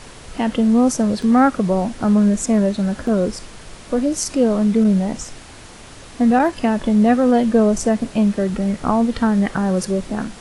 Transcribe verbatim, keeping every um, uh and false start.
Captain Wilson was remarkable among the sailors on the coast for his skill in doing this, and our captain never let go a second anchor during all the time that I was with him.